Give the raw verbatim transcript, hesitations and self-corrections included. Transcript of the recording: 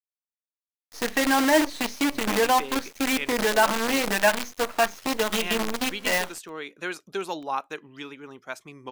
Ce phénomène suscite une violente hostilité de l'armée et de l'aristocratie d'origine militaire.